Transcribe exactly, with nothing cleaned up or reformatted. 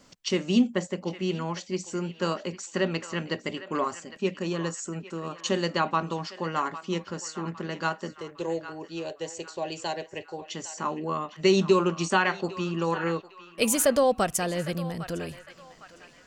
ce vin peste copiii noștri sunt extrem, extrem de periculoase. Fie că ele sunt cele de abandon școlar, fie că sunt legate de droguri, de sexualizare precoce sau de ideologizarea copiilor. Există două părți ale evenimentului.